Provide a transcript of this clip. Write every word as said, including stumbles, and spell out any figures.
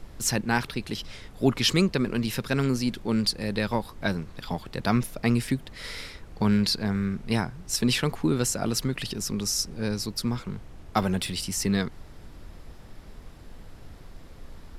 ist halt nachträglich rot geschminkt, damit man die Verbrennung sieht und äh, der Rauch, also der Rauch, der Dampf eingefügt. Und ähm, ja, das finde ich schon cool, was da alles möglich ist, um das äh, so zu machen. Aber natürlich die Szene